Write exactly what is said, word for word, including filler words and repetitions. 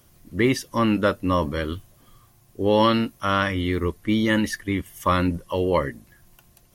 Based on that novel, won a European Script Fund Award.